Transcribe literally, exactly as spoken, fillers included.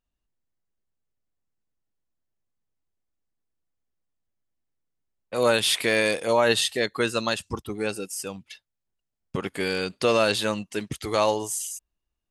Eu acho que é, eu acho que é a coisa mais portuguesa de sempre. Porque toda a gente em Portugal